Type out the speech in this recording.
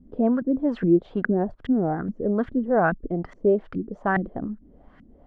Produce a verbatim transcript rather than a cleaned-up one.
came within his reach, he grasped her arms and lifted her up into safety beside him.